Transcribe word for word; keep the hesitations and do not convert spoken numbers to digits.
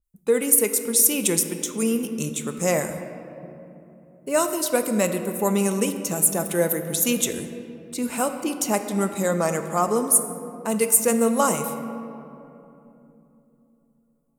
thirty-six procedures between each repair. The authors recommended performing a leak test after every procedure to help detect and repair minor problems and extend the life